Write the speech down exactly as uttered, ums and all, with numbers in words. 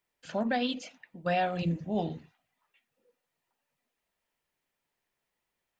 Forbade wearing wool.